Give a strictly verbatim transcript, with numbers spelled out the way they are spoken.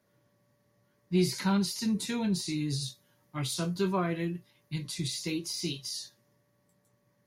These constituencies are subdivided into state seats.